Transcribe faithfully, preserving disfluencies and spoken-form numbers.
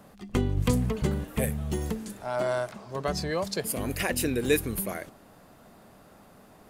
Hey. Uh, whereabouts are you off to? So I'm catching the Lisbon flight.